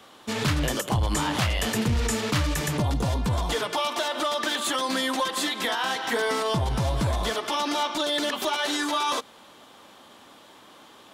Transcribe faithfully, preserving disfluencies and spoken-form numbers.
in the palm of my hand. Bum, bum, bum. Get up off that road, bitch, show me what you got, girl. Bum, bum, bum. Get up on my plane, it'll fly you all